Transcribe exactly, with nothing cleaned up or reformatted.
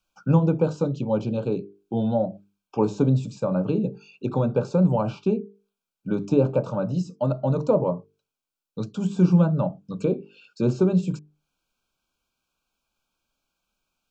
Le nombre de personnes qui vont être générées au moment pour le sommet de succès en avril et combien de personnes vont acheter le T R quatre-vingt-dix en, en octobre. Donc tout se joue maintenant. Okay, vous avez le sommet de succès.